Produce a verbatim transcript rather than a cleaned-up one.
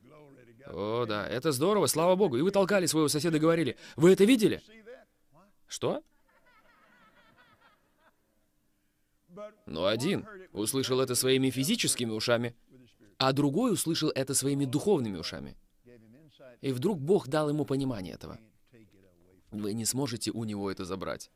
О, да, это здорово, слава богу. И вы толкали своего соседа и говорили: вы это видели? Что? Но один услышал это своими физическими ушами, а другой услышал это своими духовными ушами. И вдруг Бог дал ему понимание этого. Вы не сможете у него это забрать.